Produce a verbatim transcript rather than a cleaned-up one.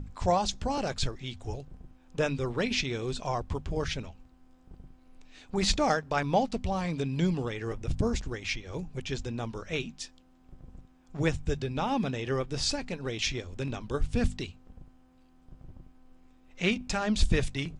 cross products are equal, then the ratios are proportional. We start by multiplying the numerator of the first ratio, which is the number eight, with the denominator of the second ratio, the number fifty. eight times fifty